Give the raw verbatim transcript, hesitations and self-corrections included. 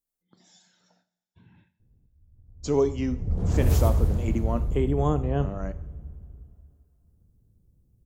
So what you finished off with an eighty-one? eighty-one, yeah. All right.